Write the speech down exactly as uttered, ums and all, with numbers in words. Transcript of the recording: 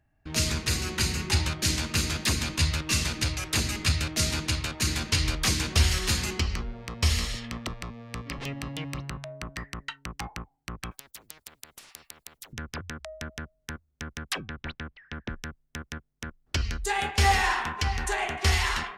Take care, take care.